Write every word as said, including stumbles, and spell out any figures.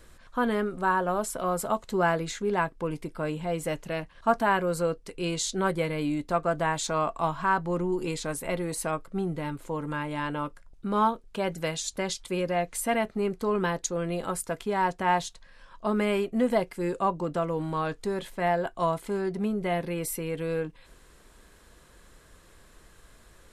hanem válasz az aktuális világpolitikai helyzetre, határozott és nagy erejű tagadása a háború és az erőszak minden formájának. Ma, kedves testvérek, szeretném tolmácsolni azt a kiáltást, amely növekvő aggodalommal tör fel a föld minden részéről.